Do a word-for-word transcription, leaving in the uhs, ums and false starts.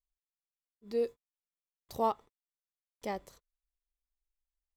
deux, trois, quatre.